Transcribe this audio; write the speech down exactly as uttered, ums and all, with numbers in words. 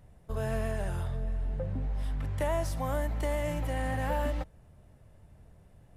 Well, but there's one thing that I